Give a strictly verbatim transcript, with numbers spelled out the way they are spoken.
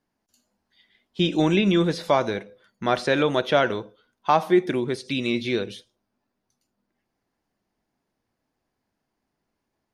He only knew his father, Marcelo Machado, halfway through his teenage years.